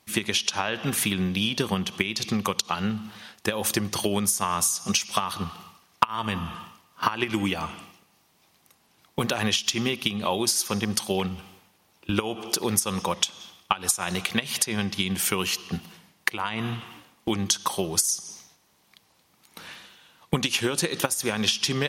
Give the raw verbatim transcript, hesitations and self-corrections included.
Vier Gestalten fielen nieder und beteten Gott an, der auf dem Thron saß, und sprachen: Amen, Halleluja. Und eine Stimme ging aus von dem Thron: Lobt unseren Gott, alle seine Knechte und die ihn fürchten, klein und groß. Und ich hörte etwas wie eine Stimme